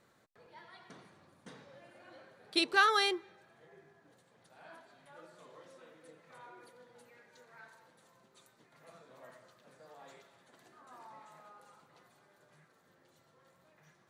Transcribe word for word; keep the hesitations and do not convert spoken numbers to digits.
Keep going.